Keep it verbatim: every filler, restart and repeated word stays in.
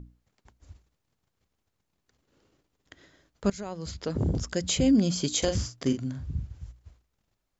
пожалуйста скачай мне сейчас стыдно